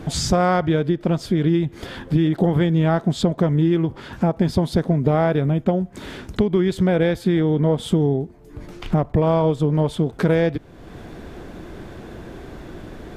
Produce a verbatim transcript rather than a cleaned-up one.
sábia de transferir, de conveniar com São Camilo a atenção secundária, né? Então, tudo isso merece o nosso aplauso, o nosso crédito.